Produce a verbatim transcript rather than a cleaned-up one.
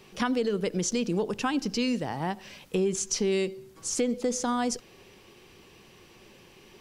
can be a little bit misleading. What we're trying to do there is to synthesize